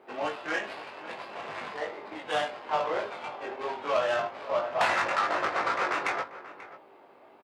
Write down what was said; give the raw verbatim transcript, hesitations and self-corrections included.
moisture in. Okay, if you don't cover it, it will dry out quite fast.